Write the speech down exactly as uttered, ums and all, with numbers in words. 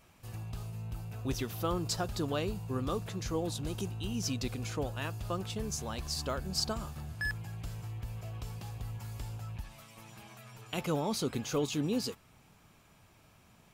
With your phone tucked away, remote controls make it easy to control app functions like start and stop. Echo also controls your music.